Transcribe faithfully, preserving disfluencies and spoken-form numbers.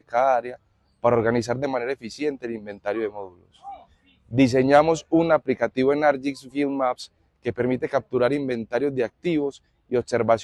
cada área para organizar de manera eficiente el inventario de módulos. Diseñamos un aplicativo en ArcGIS Field Maps que permite capturar inventarios de activos y observaciones